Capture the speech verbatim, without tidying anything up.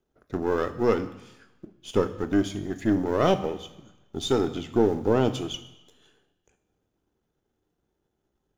to where it would start producing a few more apples instead of just growing branches.